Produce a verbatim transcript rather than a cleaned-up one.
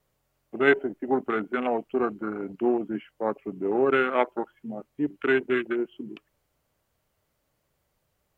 Avea efectivul prezent la o tură de douăzeci și patru de ore, aproximativ treizeci de subiecte.